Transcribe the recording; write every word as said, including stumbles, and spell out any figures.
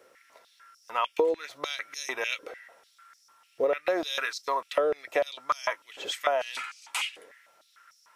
and I'll pull this back gate up. When I do that, it's going to turn the cattle back, which is fine.